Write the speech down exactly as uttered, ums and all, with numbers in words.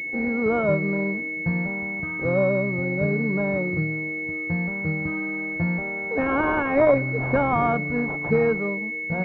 You love me, lovely lady May. Now I hate to cut this chisel.